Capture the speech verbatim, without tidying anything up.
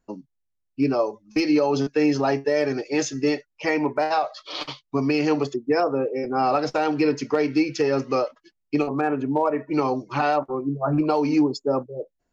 um, you know, videos and things like that. And the incident came about when me and him was together. And uh, like I said, I'm getting into great details, but, you know, Manager Marty, you know, however, you know, he know you and stuff, but